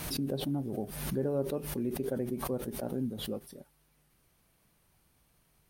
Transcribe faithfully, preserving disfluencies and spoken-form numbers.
Ezintasuna dugu, gero dator politikarekiko herritarren deslotzea.